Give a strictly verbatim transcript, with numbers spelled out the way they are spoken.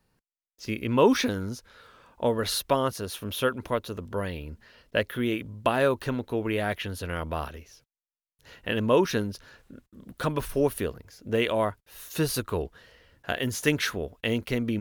See, emotions are responses from certain parts of the brain that create biochemical reactions in our bodies. And emotions come before feelings. They are physical, uh, instinctual, and can be